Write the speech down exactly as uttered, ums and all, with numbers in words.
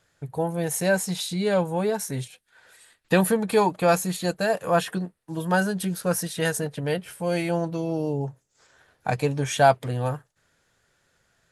Me convencer a assistir, eu vou e assisto. Tem um filme que eu, que eu assisti até, eu acho que um dos mais antigos que eu assisti recentemente foi um do, aquele do Chaplin lá.